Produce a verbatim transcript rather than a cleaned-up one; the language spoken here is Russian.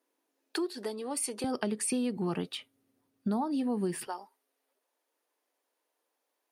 Тут до него сидел Алексей Егорыч, но он его выслал.